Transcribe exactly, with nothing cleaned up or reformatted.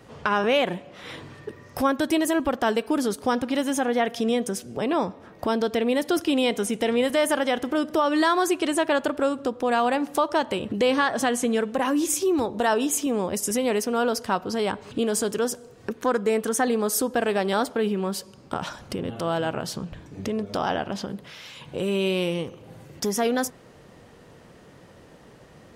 A ver, ¿cuánto tienes en el portal de cursos? ¿Cuánto quieres desarrollar? quinientos. Bueno, cuando termines tus quinientos y termines de desarrollar tu producto, hablamos si quieres sacar otro producto. Por ahora enfócate. Deja, o sea, el señor bravísimo, bravísimo. Este señor es uno de los capos allá. Y nosotros por dentro salimos súper regañados, pero dijimos, ah, tiene toda la razón. Tiene toda la razón. Eh, entonces hay unas